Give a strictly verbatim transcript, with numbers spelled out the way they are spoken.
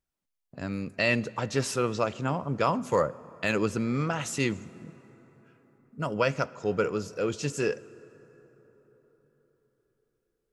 Um, and I just sort of was like, you know what, I'm going for it. And it was a massive, not wake up call, but it was, it was just a,